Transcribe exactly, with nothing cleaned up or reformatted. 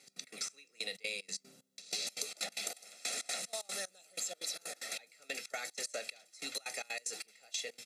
completely in a daze. Oh man, that hurts every time. I come into practice, I've got two black eyes, a concussion,